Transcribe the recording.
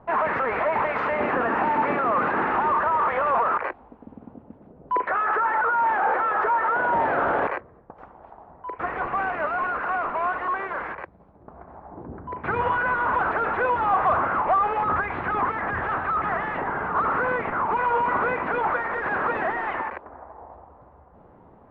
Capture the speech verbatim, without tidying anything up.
Infantry, A P Cs, and attack helos. How copy? Over. Contact left! Contact left! Take a fire, eleven o'clock, four hundred meters. two one Alpha, two two Alpha. one oh one Peak, two Victors just took a hit. Repeat, one oh one Peak, two Victors has been hit.